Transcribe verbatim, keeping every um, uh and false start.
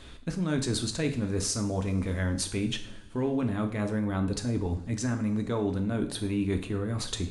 Little notice was taken of this somewhat incoherent speech, for all were now gathering round the table, examining the gold and notes with eager curiosity.